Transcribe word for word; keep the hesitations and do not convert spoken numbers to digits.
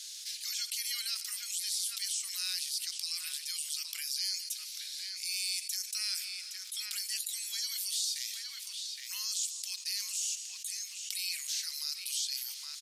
E hoje eu queria olhar para alguns desses personagens que a palavra de Deus nos apresenta e tentar compreender como eu e você, nós podemos cumprir o chamado do Senhor.